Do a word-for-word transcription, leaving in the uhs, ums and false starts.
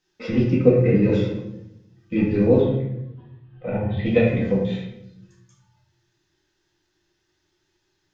Estilístico imperioso, virtuoso para música Firefox.